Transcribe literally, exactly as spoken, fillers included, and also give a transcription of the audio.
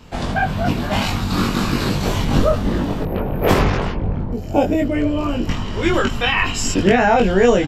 I think we won. We were fast. Yeah, that was really